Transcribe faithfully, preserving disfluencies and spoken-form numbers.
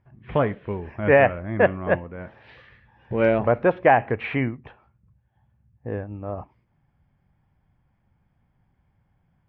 Playful. That's yeah. right. Ain't nothing wrong with that. Well, but this guy could shoot, and uh,